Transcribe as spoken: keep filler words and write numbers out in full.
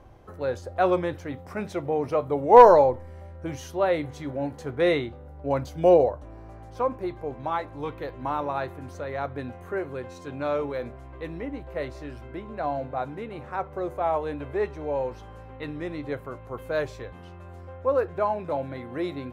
elementary principles of the world whose slaves you want to be once more. Some people might look at my life and say I've been privileged to know and in many cases be known by many high-profile individuals in many different professions. Well, it dawned on me reading